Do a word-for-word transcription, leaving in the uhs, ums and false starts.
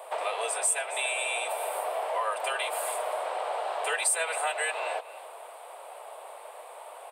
what was it, seventy or thirty, thirty-seven hundred